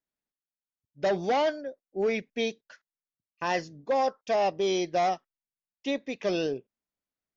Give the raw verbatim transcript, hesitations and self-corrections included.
The one we pick has got to be the typical